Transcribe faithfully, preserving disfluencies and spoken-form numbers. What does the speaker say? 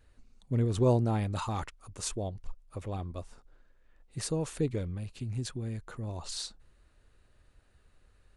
When he was well nigh in the heart of the swamp of Lambeth, he saw a figure making his way across.